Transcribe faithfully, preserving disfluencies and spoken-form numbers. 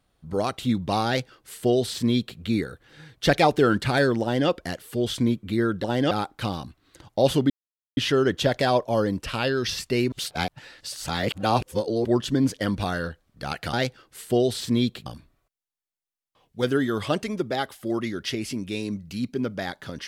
Brought to you by Full Sneak Gear. Check out their entire lineup at full sneak gear dot com. Also be sure to check out our entire stable at site dot sportsmans empire dot com. Full Sneak. Whether you're hunting the back forty or chasing game deep in the backcountry,